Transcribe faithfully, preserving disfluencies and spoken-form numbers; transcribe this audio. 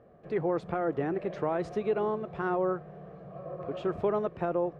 fifty horsepower. Danica tries to get on the power, puts her foot on the pedal.